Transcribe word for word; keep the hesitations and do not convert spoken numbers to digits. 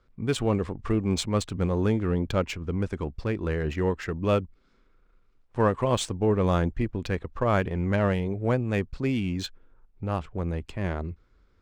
This wonderful prudence must have been a lingering touch of the mythical plate-layer's Yorkshire blood, for across the borderline people take a pride in marrying when they please, not when they can.